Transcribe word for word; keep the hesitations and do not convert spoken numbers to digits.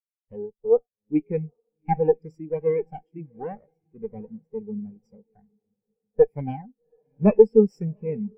report, we can have a look to see whether it's actually worth the developments that have been made so far. But for now, let this all sink in